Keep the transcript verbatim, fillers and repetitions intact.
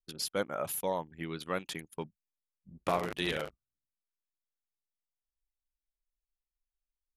was spent at a farm he was renting for Baradeo.